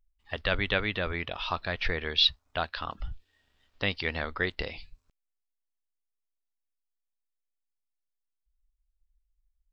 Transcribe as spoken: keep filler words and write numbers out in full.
at w w w dot hawkeye traders dot com. Thank you and have a great day.